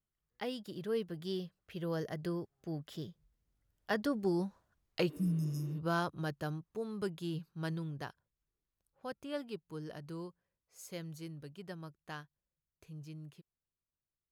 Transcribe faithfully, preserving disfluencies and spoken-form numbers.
ꯑꯩꯒꯤ ꯏꯔꯣꯏꯕꯒꯤ ꯐꯤꯔꯣꯜ ꯑꯗꯨ ꯄꯨꯈꯤ, ꯑꯗꯨꯕꯨ ꯑꯩꯕ ꯃꯇꯝ ꯄꯨꯝꯕꯒꯤ ꯃꯅꯨꯡꯗ ꯍꯣꯇꯦꯜꯒꯤ ꯄꯨꯜ ꯑꯗꯨ ꯁꯦꯝꯖꯤꯟꯕꯒꯤꯗꯃꯛꯇ ꯊꯤꯡꯖꯤꯟꯈꯤꯕ